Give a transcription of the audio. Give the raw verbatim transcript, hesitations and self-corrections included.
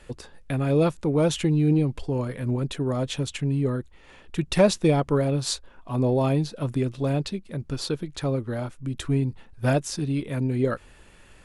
and I left the Western Union employ and went to Rochester, New York, to test the apparatus on the lines of the Atlantic and Pacific Telegraph between that city and New York.